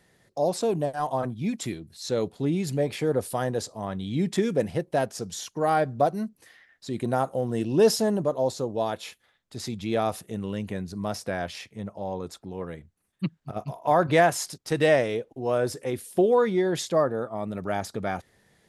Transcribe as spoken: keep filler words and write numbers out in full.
Also now on YouTube. So please make sure to find us on YouTube and hit that subscribe button so you can not only listen, but also watch to see Geoff in Lincoln's mustache in all its glory. Uh, our guest today was a four-year starter on the Nebraska basketball.